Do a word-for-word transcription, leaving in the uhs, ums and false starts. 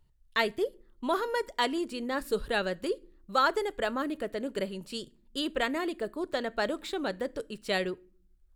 అయితే, మొహమ్మద్ అలీ జిన్నా సుహ్రావర్ది, వాదన ప్రామాణికతను గ్రహించి, ఈ ప్రణాళికకు తన పరోక్ష మద్దతు ఇచ్చాడు.